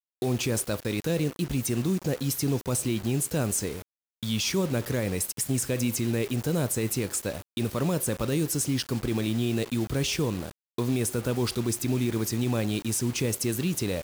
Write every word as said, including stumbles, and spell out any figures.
Он часто авторитарен и претендует на истину в последней инстанции. Еще одна крайность – снисходительная интонация текста. Информация подается слишком прямолинейно и упрощенно. Вместо того, чтобы стимулировать внимание и соучастие зрителя,